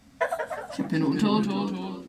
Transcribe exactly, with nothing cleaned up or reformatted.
Ich hab hier eine Unterhose.